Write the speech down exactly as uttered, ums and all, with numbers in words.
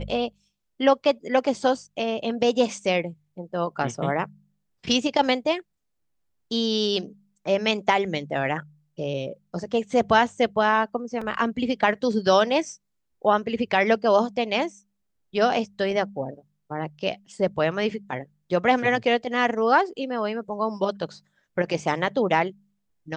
eh, lo que, lo que sos eh, embellecer, en todo caso, Ujú. ¿verdad? Físicamente y eh, mentalmente, ¿verdad? Eh, o sea, que se pueda, se pueda, ¿cómo se llama? Amplificar tus dones o amplificar lo que vos tenés. Yo estoy de acuerdo, para que se puede modificar. Yo, por ejemplo, no Ujú. quiero tener arrugas y me voy y me pongo un Botox, pero que sea natural.